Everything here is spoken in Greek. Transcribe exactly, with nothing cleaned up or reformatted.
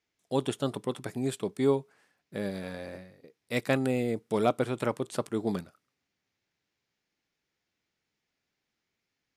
όντως ήταν το πρώτο παιχνίδι στο οποίο ε, έκανε πολλά περισσότερα από ό,τι στα προηγούμενα.